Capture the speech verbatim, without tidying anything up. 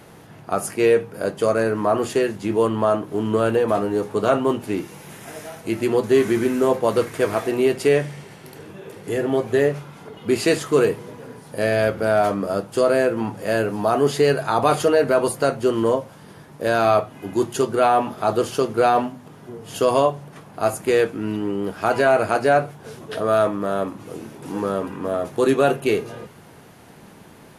আজকে চরের মানুষের জীবনমান উন্নয়নে মাননীয় প্রধানমন্ত্রী ইতিমধ্যেই বিভিন্ন পদক্ষেপ হাতে নিয়েছে। এর মধ্যে বিশেষ করে চরের মানুষের আবাসনের ব্যবস্থার জন্য গুচ্ছগ্রাম, আদর্শ গ্রাম সহ আজকে হাজার হাজার পরিবারকে